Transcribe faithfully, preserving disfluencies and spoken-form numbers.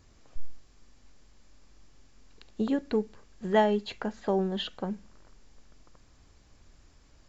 ютуб заечка солнышко